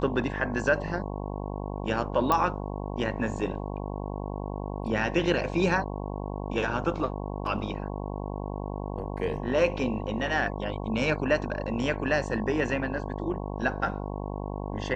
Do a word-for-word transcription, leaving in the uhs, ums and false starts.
الطب دي في حد ذاتها يا هتطلعك يا هتنزلك، يا هتغرق فيها يا هتطلع بيها. اوكي. لكن ان انا يعني ان هي كلها تبقى ان هي كلها سلبيه زي ما الناس بتقول، لا، مش